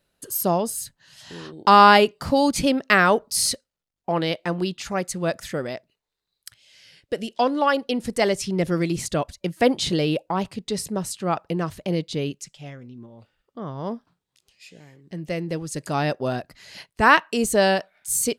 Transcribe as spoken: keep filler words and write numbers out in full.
Soz. Ooh. I called him out on it and we tried to work through it. But the online infidelity never really stopped. Eventually, I could just muster up enough energy to care anymore. Aw. Shame. And then there was a guy at work. That is a...